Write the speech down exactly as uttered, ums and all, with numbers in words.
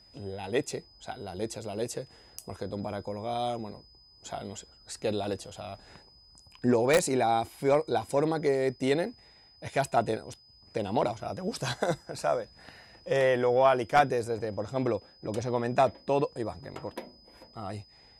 la leche, o sea, la leche es la leche, mosquetón para colgar, bueno, o sea, no sé, es que es la leche, o sea, lo ves y la, la forma que tienen es que hasta te, te enamora, o sea, te gusta, ¿sabes? Eh, luego alicates, desde, por ejemplo, lo que os he comentado, todo, ahí va, que me corto, ahí,